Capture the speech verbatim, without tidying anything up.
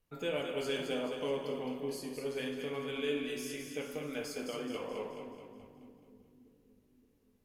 te rappresenta il rapporto con cui si presentano delle ellissi interconnesse tra di loro.